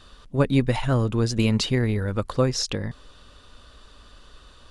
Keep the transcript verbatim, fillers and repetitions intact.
What you beheld was the interior of a cloister.